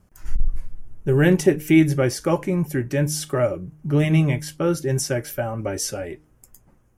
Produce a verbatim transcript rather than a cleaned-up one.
The wren tit feeds by skulking through dense scrub, gleaning exposed insects found by sight.